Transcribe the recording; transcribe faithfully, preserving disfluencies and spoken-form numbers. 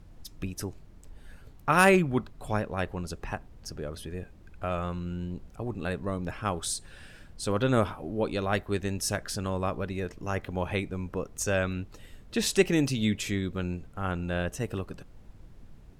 It's beetle. I would quite like one as a pet, to be honest with you. Um, I wouldn't let it roam the house. So I don't know what you like with insects and all that, whether you like them or hate them, but um, just stick it into YouTube and, and uh, take a look at the